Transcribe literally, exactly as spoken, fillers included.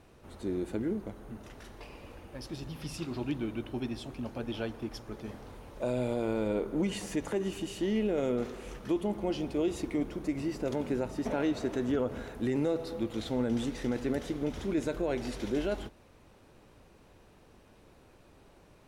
C'était fabuleux, quoi. Est-ce que c'est difficile aujourd'hui de, de trouver des sons qui n'ont pas déjà été exploités ? Euh, oui, c'est très difficile, euh, d'autant que moi j'ai une théorie, c'est que tout existe avant que les artistes arrivent, c'est-à-dire les notes, de toute façon la musique c'est mathématique, donc tous les accords existent déjà.